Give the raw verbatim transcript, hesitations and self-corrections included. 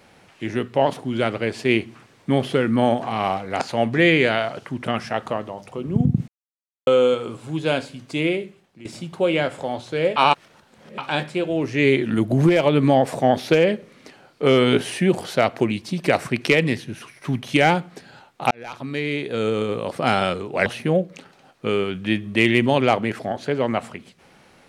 Et je pense que vous adressez non seulement à l'Assemblée, à tout un chacun d'entre nous, euh, vous incitez les citoyens français à interroger le gouvernement français euh, sur sa politique africaine et ce soutien à l'armée, euh, enfin, à l'action euh, d'éléments de l'armée française en Afrique.